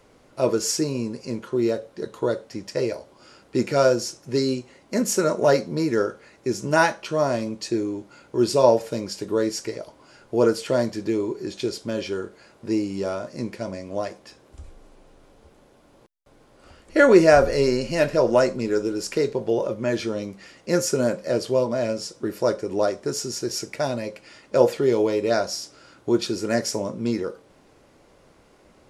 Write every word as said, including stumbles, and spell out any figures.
of a scene in correct, correct detail, because the incident light meter is not trying to resolve things to grayscale. What it's trying to do is just measure the uh, incoming light. Here we have a handheld light meter that is capable of measuring incident as well as reflected light. This is a Sekonic L three oh eight S, which is an excellent meter.